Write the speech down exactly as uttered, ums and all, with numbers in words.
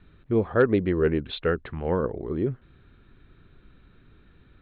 You'll hardly be ready to start tomorrow, will you?